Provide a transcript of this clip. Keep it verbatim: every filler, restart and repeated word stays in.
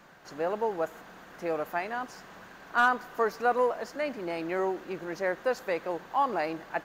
It's available with Toyota Finance, and for as little as ninety-nine euro you can reserve this vehicle online at